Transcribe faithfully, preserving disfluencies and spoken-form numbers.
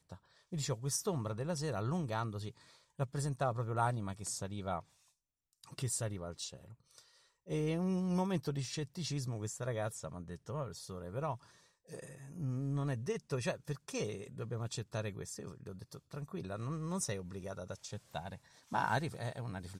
Io dicevo, quest'ombra della sera allungandosi rappresentava proprio l'anima che saliva, che saliva al cielo. E in un momento di scetticismo questa ragazza mi ha detto: oh, professore, però eh, non è detto, cioè, perché dobbiamo accettare questo? Io gli ho detto: tranquilla, non, non sei obbligata ad accettare, ma è una riflessione